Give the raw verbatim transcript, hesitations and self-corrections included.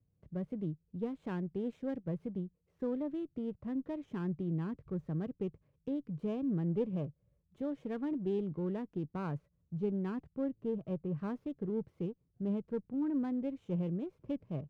बसदी या शांतेश्वर बसदी सोलहवें तीर्थंकर शांतिनाथ को समर्पित एक जैन मंदिर है जो श्रवण बेलगोला के पास जिन्नाथपुर के ऐतिहासिक रूप से महत्वपूर्ण मंदिर शहर में स्थित है।